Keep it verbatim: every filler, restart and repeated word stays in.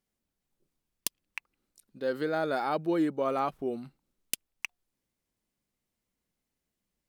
Ɖevi la le abo yibɔ la ƒom.